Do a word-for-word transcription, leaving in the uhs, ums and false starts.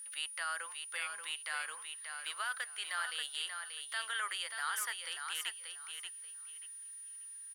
வீட்டாரும் பெண் வீட்டாரும் விவாகத்தினாலேயே தங்களுடைய நாசத்தை தேடி தேடி